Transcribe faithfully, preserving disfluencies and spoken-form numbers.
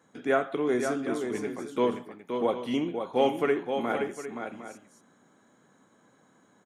El teatro es el de su benefactor, Joaquín Jofre Mares.